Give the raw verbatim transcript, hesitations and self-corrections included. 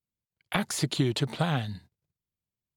Execute a plan.